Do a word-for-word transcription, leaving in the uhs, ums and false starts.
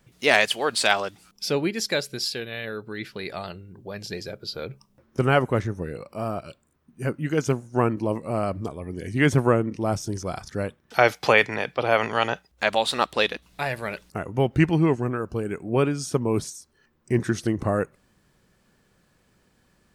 Yeah, it's word salad. So we discussed this scenario briefly on Wednesday's episode. Then I have a question for you. Uh, you guys have run, Love, uh, not Love and Days. You guys have run Last Things Last, right? I've played in it, but I haven't run it. I've also not played it. I have run it. All right. Well, people who have run it or played it, what is the most interesting part